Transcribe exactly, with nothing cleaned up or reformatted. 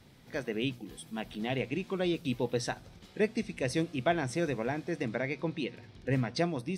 de vehículos, maquinaria agrícola y equipo pesado. Rectificación y balanceo de volantes de embrague con piedra. Remachamos discos